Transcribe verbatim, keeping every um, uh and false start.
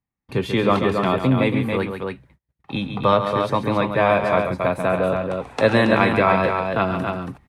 because she was on discount. I think maybe for like, for like eight bucks or something like that, so I could pass that up. And then I got um,